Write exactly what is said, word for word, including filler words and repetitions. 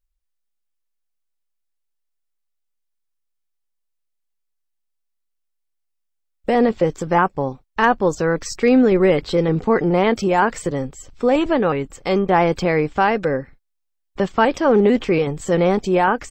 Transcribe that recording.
Benefits of apple. Apples are extremely rich in important antioxidants, flavonoids, and dietary fiber. The phytonutrients and antioxidants